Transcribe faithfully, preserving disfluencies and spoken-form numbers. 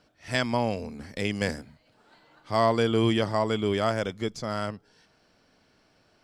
Hamon. Amen. Hallelujah, hallelujah. I had a good time